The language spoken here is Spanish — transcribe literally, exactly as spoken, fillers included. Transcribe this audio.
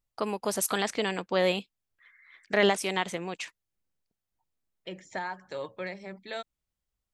como cosas con las que uno no puede relacionarse mucho. Exacto. Por ejemplo.